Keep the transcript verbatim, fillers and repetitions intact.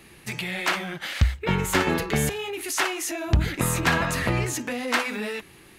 The game, many seem to be seen if you say so. It's not too easy, baby.